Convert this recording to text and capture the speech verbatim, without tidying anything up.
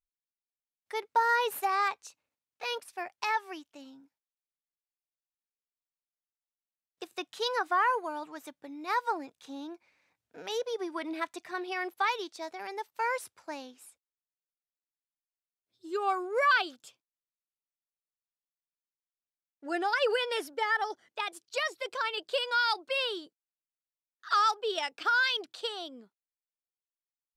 Goodbye, Zatch. Thanks for everything. If the king of our world was a benevolent king, maybe we wouldn't have to come here and fight each other in the first place. You're right! When I win this battle, that's just the kind of king I'll be! I'll be a kind king!